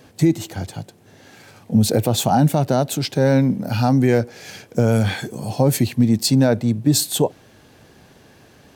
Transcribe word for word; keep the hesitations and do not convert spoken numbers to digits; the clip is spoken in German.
Tätigkeit hat. Um es etwas vereinfacht darzustellen, haben wir äh, häufig Mediziner, die bis zu